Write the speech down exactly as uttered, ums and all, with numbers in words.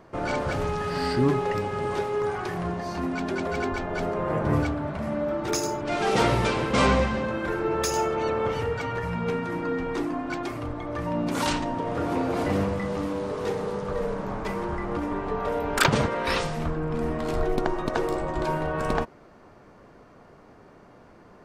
Shooting